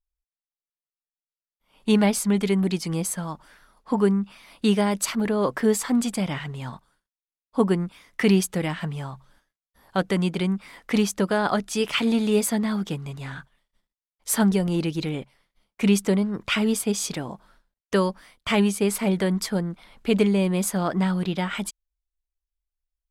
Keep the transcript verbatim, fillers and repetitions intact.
이 말씀을 들은 무리 중에서 혹은 이가 참으로 그 선지자라 하며 혹은 그리스도라 하며 어떤 이들은 그리스도가 어찌 갈릴리에서 나오겠느냐, 성경에 이르기를 그리스도는 다윗의 씨로 또 다윗의 살던 촌 베들레헴에서 나오리라 하지